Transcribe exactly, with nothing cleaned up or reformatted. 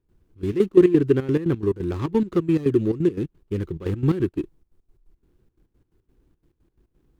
விலை குறையறதுனால நம்மளோட லாபம் கம்மி ஆயிடுமோன்னு எனக்கு பயமா இருக்கு.